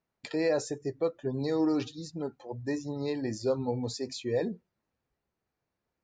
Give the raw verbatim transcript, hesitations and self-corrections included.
créé à cette époque le néologisme pour désigner les hommes homosexuels.